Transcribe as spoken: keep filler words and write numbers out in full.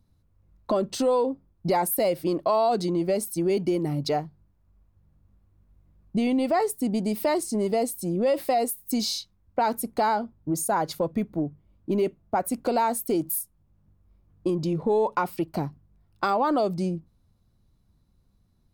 control diasef in all di university wey dey Naija. Di university be di first university wey first teach practical research for pipo in a particular state in di whole Africa, and one of di